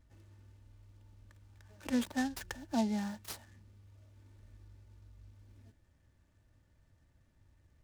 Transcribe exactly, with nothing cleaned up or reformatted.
гражданская авиация